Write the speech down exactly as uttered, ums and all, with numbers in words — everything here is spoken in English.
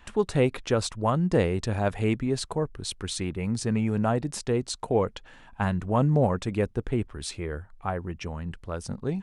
It will take just one day to have habeas corpus proceedings in a United States court, and one more to get the papers here, I rejoined pleasantly.